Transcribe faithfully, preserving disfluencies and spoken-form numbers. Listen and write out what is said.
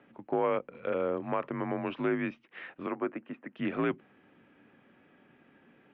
Коко е, матимемо можливість зробити якийсь такий глиб